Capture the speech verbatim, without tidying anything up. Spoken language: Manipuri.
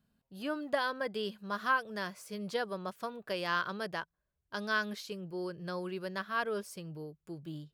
ꯌꯨꯝꯗ ꯑꯃꯗꯤ ꯃꯍꯥꯛꯅ ꯁꯤꯟꯖꯕ ꯃꯐꯝ ꯀꯌꯥ ꯑꯃꯗ ꯑꯉꯥꯡꯁꯤꯡꯕꯨ ꯅꯧꯔꯤꯕ ꯅꯍꯥꯔꯣꯜꯁꯤꯡꯕꯨ ꯄꯨꯕꯤ꯫